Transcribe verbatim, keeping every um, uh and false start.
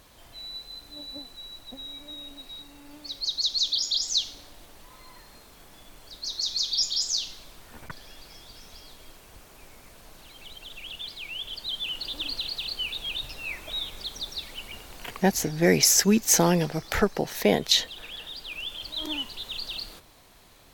That's the very sweet song of a purple finch.